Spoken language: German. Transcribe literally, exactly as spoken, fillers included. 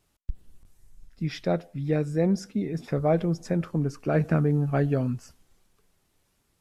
Die Stadt Wjasemski ist Verwaltungszentrum des gleichnamigen Rajons.